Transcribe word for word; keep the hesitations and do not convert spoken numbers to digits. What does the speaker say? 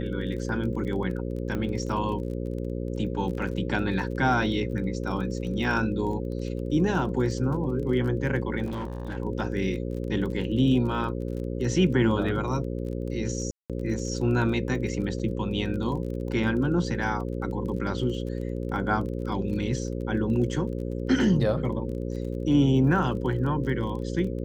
lo del examen porque bueno, también he estado tipo practicando en las calles, me han estado enseñando y nada, pues, ¿no? Obviamente recorriendo las rutas de, de lo que es Lima y así, pero de verdad es, es una meta que sí me estoy poniendo, que al menos será a corto plazo, acá a un mes, a lo mucho. Ya. Perdón. Y nada, pues no, pero estoy